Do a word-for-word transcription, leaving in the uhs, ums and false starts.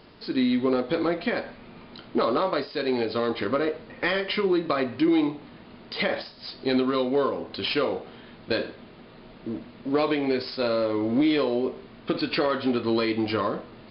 when I pet my cat. No, not by sitting in his armchair, but I actually by doing tests in the real world to show that rubbing this uh, wheel puts a charge into the Leyden jar.